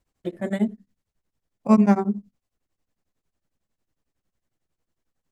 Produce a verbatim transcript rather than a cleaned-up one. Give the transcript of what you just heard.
Fica, né? Ou não?